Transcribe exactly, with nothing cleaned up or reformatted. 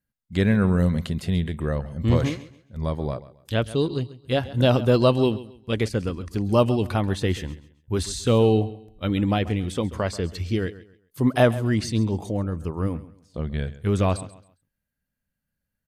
get in a room and continue to grow and push mm-hmm. and level up. Absolutely. Yeah. And that, that level of, like I said, the, the level of conversation was so, I mean, in my opinion, it was so impressive to hear it from every single corner of the room. So good. It was awesome.